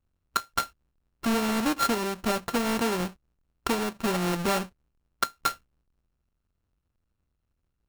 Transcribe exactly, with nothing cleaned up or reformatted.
Pyere dikel pa pyeraryo kelo pyeraboro.